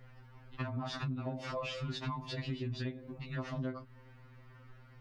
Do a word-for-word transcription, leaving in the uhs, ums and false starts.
Der Maskenlaubfrosch frisst hauptsächlich Insekten, die er von der